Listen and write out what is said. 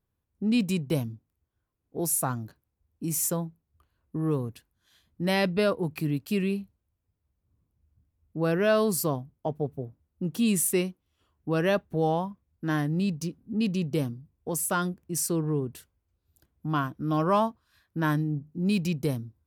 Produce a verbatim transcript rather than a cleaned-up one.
Nididem, Usang, Iso Road n'ebe okirikiri. Were ụzọ ọpụpụ nke ise were pụọ na Nididem, Usang, Iso Road ma nọrọ na Nididem.